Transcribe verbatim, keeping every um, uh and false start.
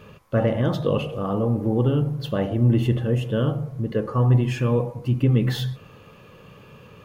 Bei der Erstausstrahlung wurde "Zwei himmlische Töchter" mit der Comedy-Show "Die Gimmicks".